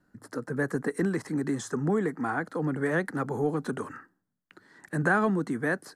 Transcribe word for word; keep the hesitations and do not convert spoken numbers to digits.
dat de wet het de inlichtingendiensten moeilijk maakt om hun werk naar behoren te doen. En daarom moet die wet